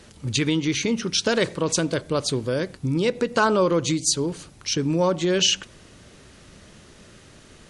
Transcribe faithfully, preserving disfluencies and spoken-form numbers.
W dziewięćdziesięciu czterech procentach placówek nie pytano rodziców, czy młodzież